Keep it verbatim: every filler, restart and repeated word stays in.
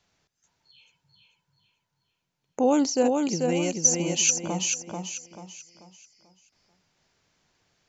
польза и вред слежка